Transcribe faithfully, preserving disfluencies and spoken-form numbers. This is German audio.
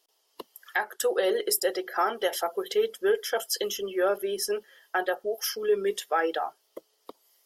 Aktuell ist er Dekan der Fakultät Wirtschaftsingenieurwesen an der Hochschule Mittweida.